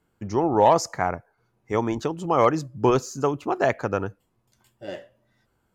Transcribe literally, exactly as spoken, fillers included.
O John Ross, cara, realmente é um dos maiores busts da última década, né? É.